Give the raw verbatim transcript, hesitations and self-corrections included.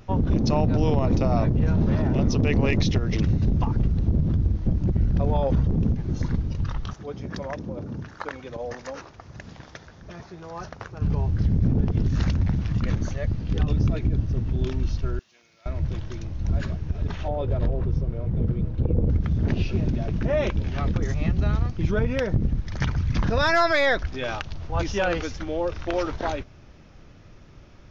It's all blue on top. That's a big lake sturgeon. Fuck. Hello. What'd you come up with? Couldn't get a hold of them? Actually, you know what? Let him go. Getting sick? Yeah. It looks like it's a blue sturgeon. I don't think we can. I, I, Paul got a hold of somebody. I don't think we can keep him. Shit. Hey! You want to put your hands on him? He's right here. Come on over here. Yeah. Watch the ice. If it's more, four to five